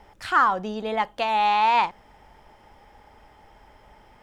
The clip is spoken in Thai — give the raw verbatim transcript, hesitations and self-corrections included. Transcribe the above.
ข่าวดีเลยล่ะแก